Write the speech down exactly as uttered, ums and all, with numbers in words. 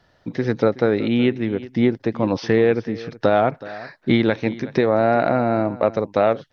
Realmente se trata de ir, divertirte, conocer, disfrutar y la gente te va a, a tratar